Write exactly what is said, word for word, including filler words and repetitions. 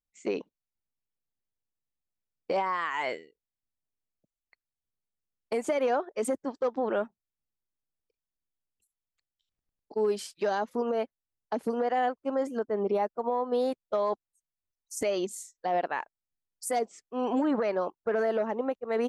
Sí. Ah, ¿en serio? ¿Ese es tu top uno? Uy, yo a Fullme- a Fullmetal Alchemist lo tendría como mi top seis, la verdad. O sea, es muy bueno, pero de los animes que me vi,